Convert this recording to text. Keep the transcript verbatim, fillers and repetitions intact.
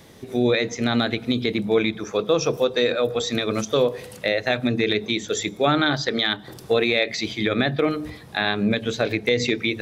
που έτσι να αναδεικνύει και την πόλη του φωτός, οπότε όπως είναι γνωστό θα έχουμε τελετή στο Σικουάνα σε μια πορεία έξι χιλιόμετρων με τους αθλητές οι οποίοι